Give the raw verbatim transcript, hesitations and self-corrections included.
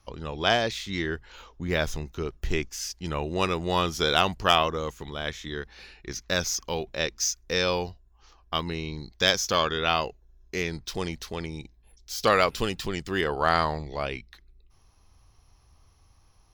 You know, last year we had some good picks. You know, one of the ones that I'm proud of from last year is S O X L. I mean, that started out in twenty twenty, started out twenty twenty-three around like